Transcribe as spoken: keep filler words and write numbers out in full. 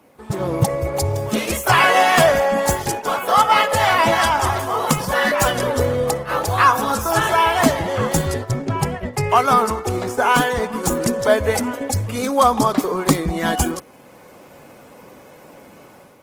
Ọlọ́run kì í sáré kì í pẹ́dẹ́ kì í wọ mọ́tò rìnrìn àjò.